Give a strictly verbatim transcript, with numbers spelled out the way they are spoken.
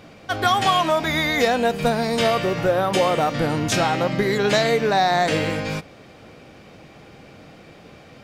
I don't wanna be anything other than what I've been trying to be lately.